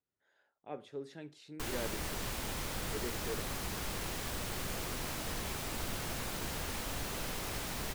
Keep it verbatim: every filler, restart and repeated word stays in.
Abi çalışan kişinin iradesi, hedefleri.